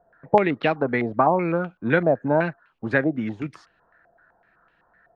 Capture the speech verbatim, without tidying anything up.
pas les cartes de baseball, là, là maintenant, vous avez des outils